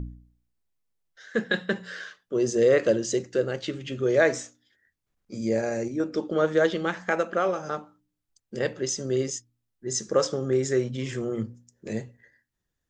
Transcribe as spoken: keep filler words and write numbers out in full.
Pois é, cara, eu sei que tu é nativo de Goiás, e aí eu tô com uma viagem marcada para lá, né, para esse mês, esse próximo mês aí de junho, né?